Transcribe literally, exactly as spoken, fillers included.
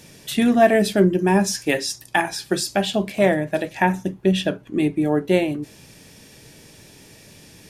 Two letters from Damascus ask for special care that a Catholic bishop may be ordained.